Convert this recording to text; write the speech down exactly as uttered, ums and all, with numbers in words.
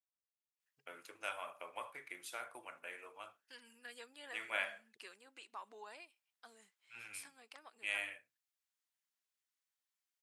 Ừ, chúng ta hoàn toàn mất cái kiểm soát của mình đây luôn á. Ừm, nó giống như là, Nhưng mà ừm, kiểu như, bị bỏ bùa ấy. Ừ, ừm, xong rồi cái mọi người toàn nghe